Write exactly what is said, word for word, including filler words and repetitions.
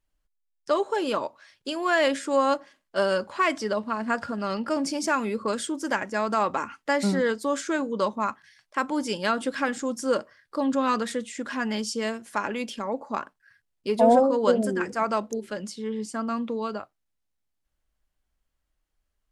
都会有，因为说，呃，会计的话，它可能更倾向于和数字打交道吧。但嗯是做税务的话，它不仅要去看数字，更重要的是去看那些法律条款，也就是和文字打哦，交道部分其实是相当多的。